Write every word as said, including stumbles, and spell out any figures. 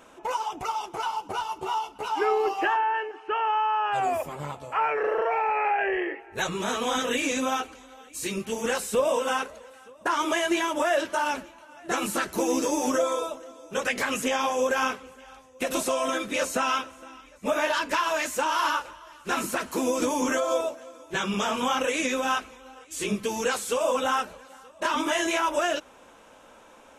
Blah, blah, blah, blah, blah, blah. Lucenzo al rey. La mano arriba, cintura sola, da media vuelta, danza kuduro. No te canses ahora, que tú solo empieza. Mueve la cabeza, danza kuduro. La mano arriba, cintura sola, da media vuelta.